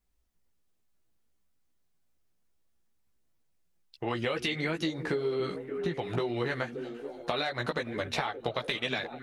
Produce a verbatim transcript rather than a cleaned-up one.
โอ้ยเยอะจริงเยอะจริงคือที่ผมดูใช่ไหมตอนแรกมันก็เป็นเหมือนฉากปกตินี่แหละ